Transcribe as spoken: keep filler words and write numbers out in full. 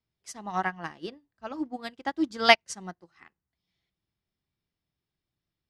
sama orang lain kalau hubungan kita tuh jelek sama Tuhan.